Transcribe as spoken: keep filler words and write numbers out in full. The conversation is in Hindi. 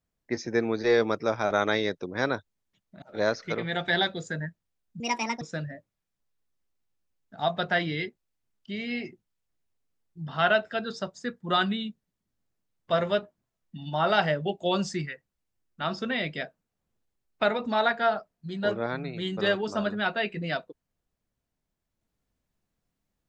किसी दिन मुझे मतलब हराना ही है तुम्हें, है ना? अ, प्रयास ठीक है, करो। मेरा पहला क्वेश्चन है। मेरा पहला क्वेश्चन है, आप बताइए कि भारत का जो सबसे पुरानी पर्वत माला है वो कौन सी है? नाम सुने हैं क्या? पर्वतमाला का मीन पुरानी मीन जो है वो समझ पर्वतमाला। में आता है कि नहीं आपको?